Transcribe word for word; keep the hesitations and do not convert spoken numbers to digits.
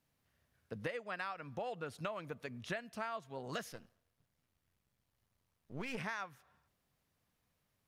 But they went out in boldness, knowing that the Gentiles will listen. We have